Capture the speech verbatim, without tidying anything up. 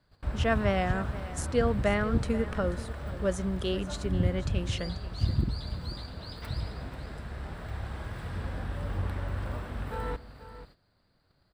Javert, still bound to the post, was engaged in meditation.